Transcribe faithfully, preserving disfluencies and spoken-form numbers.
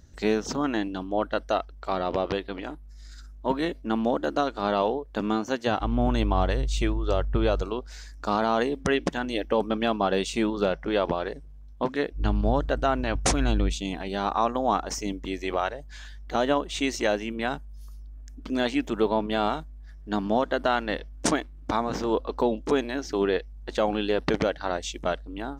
Gilson and Namotata Karaba Bekamia. Okay, Namotata Karao, the Mansaja Amoni Mare, shoes are two yadalu, Karari, Briptania Topamia Mare, shoes are two yabare. Okay, Namotata ne Puinalushin, Aya Aloa, a sim busy bare. Tajo, she's Yazimia, Pinashi to the Gomia, Namotata ne Point, Pamasu, a component, so the only paper Harashipatamia.